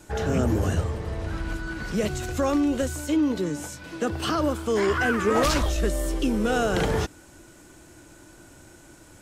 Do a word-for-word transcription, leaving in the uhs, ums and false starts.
turmoil. Yet from the cinders, the powerful and righteous emerge.